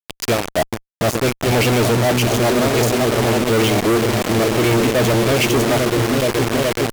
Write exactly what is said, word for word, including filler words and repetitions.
Następnie możemy zobaczyć na drugiej stronie, na którym widać, że mężczyzna